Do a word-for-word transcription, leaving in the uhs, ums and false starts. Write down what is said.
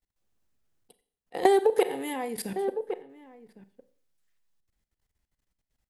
آه ممكن أمانة عادي، صح.